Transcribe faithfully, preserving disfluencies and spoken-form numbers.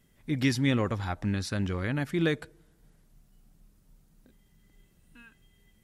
it gives me a lot of happiness and joy. And I feel like